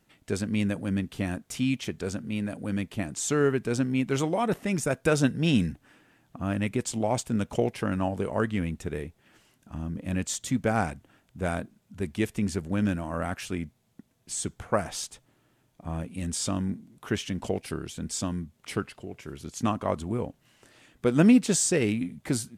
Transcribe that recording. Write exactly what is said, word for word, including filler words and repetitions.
It doesn't mean that women can't teach. It doesn't mean that women can't serve. It doesn't mean, there's a lot of things that doesn't mean. Uh, and it gets lost in the culture and all the arguing today. Um, and it's too bad that the giftings of women are actually suppressed uh, in some Christian cultures and some church cultures. It's not God's will. But let me just say, because